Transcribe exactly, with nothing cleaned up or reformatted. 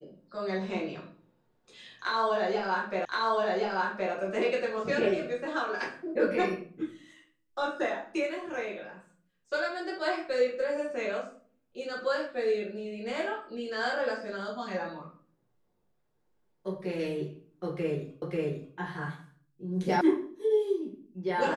Con el genio. Ahora ya va, espera, ahora ya va, espérate, antes de que te emociones okay. y empieces a hablar. Ok. O sea, tienes reglas. Solamente puedes pedir tres deseos y no puedes pedir ni dinero ni nada relacionado con el amor. Ok, ok, ok, ajá. Ya. Ya.